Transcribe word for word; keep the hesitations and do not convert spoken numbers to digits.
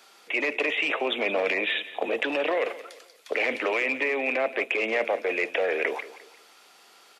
tiene tres hijos menores, comete un error. Por ejemplo, vende una pequeña papeleta de droga.